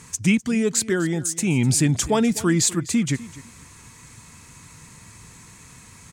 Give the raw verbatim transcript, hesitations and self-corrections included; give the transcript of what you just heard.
Deeply experienced teams in twenty-three strategic